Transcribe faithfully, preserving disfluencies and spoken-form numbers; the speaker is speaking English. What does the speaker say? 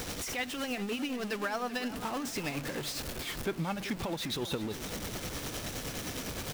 scheduling a meeting with the relevant policymakers. But monetary policy is also linked.